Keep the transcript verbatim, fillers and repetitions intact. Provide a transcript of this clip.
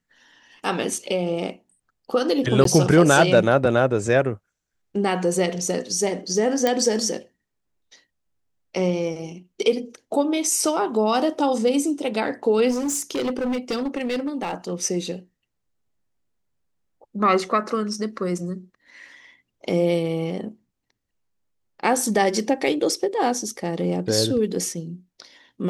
Ah, mas é, quando ele Ele não começou a cumpriu nada, fazer, nada, nada, zero. nada, zero, zero, zero, zero, zero, zero, zero. É, ele começou agora, talvez, entregar coisas que ele prometeu no primeiro mandato, ou seja, mais de quatro anos depois, né? É, a cidade tá caindo aos pedaços, cara, é Sério. absurdo, assim.